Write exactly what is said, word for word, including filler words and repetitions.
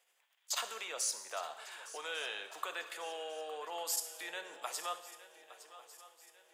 차두리였습니다. 오늘 국가대표로 뛰는 마지막